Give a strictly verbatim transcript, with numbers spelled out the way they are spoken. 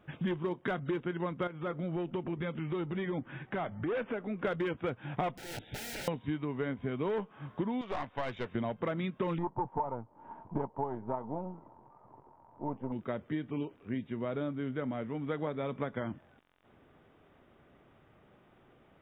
livrou cabeça de vantagem, Zagum voltou por dentro, os dois brigam cabeça com cabeça, aproximam-se do vencedor, cruzam a faixa final. Para mim, estão livres por fora. Depois, Zagum, último capítulo, Rit Varanda e os demais. Vamos aguardar o placar.